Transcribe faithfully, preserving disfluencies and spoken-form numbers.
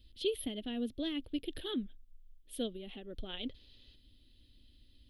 She said if I was black we could come, Sylvia had replied.